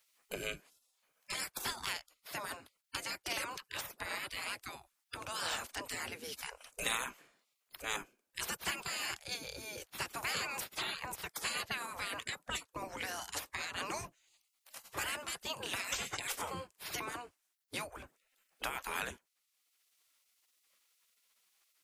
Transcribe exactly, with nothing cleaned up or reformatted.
Mm-hmm. Jeg er ked af, Simon, at jeg glemte at spørge dig i går, om du havde haft en dejlig weekend. Ja, ja. Og så tænker jeg, i, i tatoveringens dagen, så kan det jo være en oplagt mulighed at spørge dig nu. Hvordan var din lørdag aften, Simon? Jul? Det var dejligt.